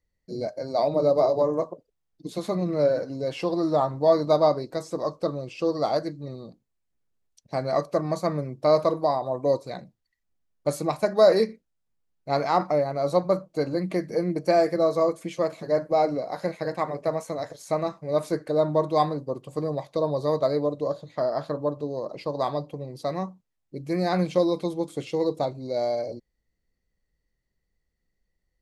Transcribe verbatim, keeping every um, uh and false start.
ال- العملاء بقى بره، خصوصا إن الشغل اللي عن بعد ده بقى بيكسب اكتر من الشغل العادي، من يعني اكتر مثلا من ثلاث اربع مرات يعني. بس محتاج بقى ايه، يعني أعم- يعني اظبط اللينكد ان بتاعي كده، وازود فيه شويه حاجات بقى، ل- اخر حاجات عملتها مثلا اخر سنه، ونفس الكلام برضو اعمل بورتفوليو محترم وازود عليه برضو اخر ح- اخر برضو شغل عملته من سنه. والدنيا يعني ان شاء الله تظبط في الشغل بتاع